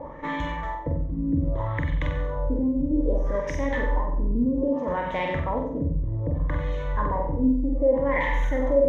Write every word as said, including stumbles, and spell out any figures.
એ સુરક્ષા જોતા ભીમની તે જવાબદારી પાછી અમારા ઇન્સ્ટ્રક્ટર દ્વારા સચોટ